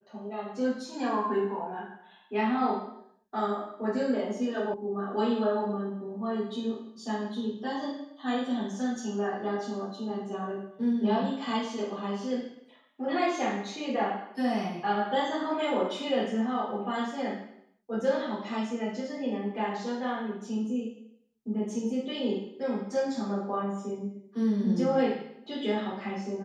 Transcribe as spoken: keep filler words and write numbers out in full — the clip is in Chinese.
同感。就去年我回国嘛，然后，呃，我就联系了我姑妈，我以为我们不会聚相聚，但是她一直很盛情地邀请我去那交流。然后嗯。一开始我还是不太想去的，对。呃，但是后面我去了之后，我发现我真的好开心啊，就是你能感受到你亲戚你的亲戚对你那种真诚的关心，你就嗯。会就觉得好开心啊。